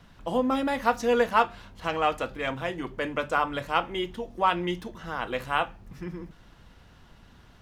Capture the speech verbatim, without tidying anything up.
โอ้ไม่ไม่ครับเชิญเลยครับทางเราจัดเตรียมให้อยู่เป็นประจำเลยครับมีทุกวันมีทุกหาดเลยครับ